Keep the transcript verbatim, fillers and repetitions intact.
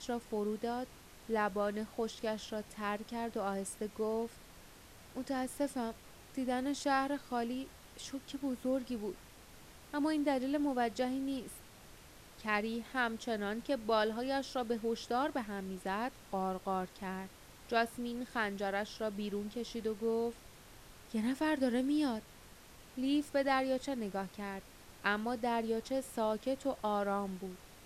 را فرو داد، لبان خشکش را تر کرد و آهسته گفت: متاسفم. دیدن شهر خالی شوک بزرگی بود، اما این دلیل موجهی نیست. کری همچنان که بالهایش را به هشدار به هم میزد قارقار کرد. جاسمین خنجرش را بیرون کشید و گفت: یه نفر داره میاد. لیف به دریاچه نگاه کرد، اما دریاچه ساکت و آرام بود.